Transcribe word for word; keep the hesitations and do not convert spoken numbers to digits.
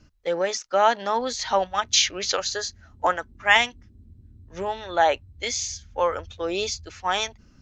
They waste God knows how much resources on a prank room like this for employees to find